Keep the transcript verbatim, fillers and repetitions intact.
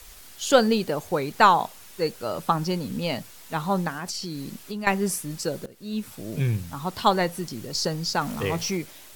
顺利的回到这个房间里面，然后拿起应该是死者的衣服、嗯、然后套在自己的身上，然后去